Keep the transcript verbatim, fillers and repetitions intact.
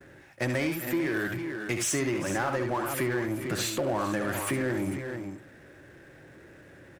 And they feared exceedingly. Now they weren't fearing the storm, they were fearing